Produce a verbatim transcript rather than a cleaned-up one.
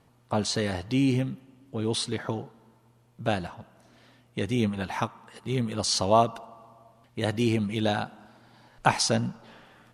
قال سيهديهم ويصلح بالهم، يهديهم إلى الحق، يهديهم إلى الصواب، يهديهم إلى أحسن